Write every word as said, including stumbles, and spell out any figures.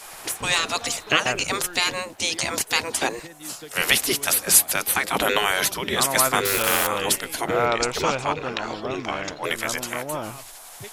früher wirklich alle geimpft werden, die geimpft werden können. Wie wichtig das ist, zeigt auch eine neue Studie, ist gestern rausgekommen, die ist gemacht worden an der Humboldt-Universität.